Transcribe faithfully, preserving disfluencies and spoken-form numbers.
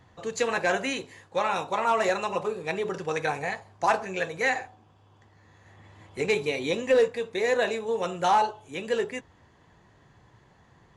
துச்சமனை கருதி கொரோனா கொரோனாவில் இறந்தவங்களை போய் கண்ணியப்படுத்தி புதைக்கிறாங்க. பார்க்குறீங்களா நீங்கள்? எங்க எங்களுக்கு பேரழிவு வந்தால் எங்களுக்கு